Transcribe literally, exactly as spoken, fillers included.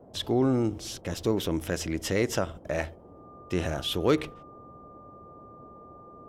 Skolen skal stå som facilitator af det her Zoryk.